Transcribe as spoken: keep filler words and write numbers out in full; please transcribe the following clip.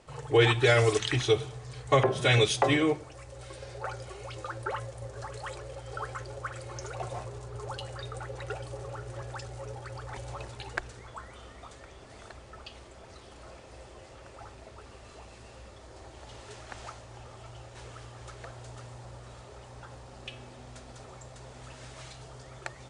weighted down with a piece of hunk of stainless steel.